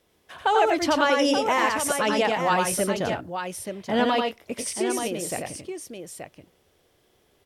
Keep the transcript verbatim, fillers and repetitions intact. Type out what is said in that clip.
Oh, every time I eat X, I get Y symptom. And I'm like, excuse me a second. Excuse me a second.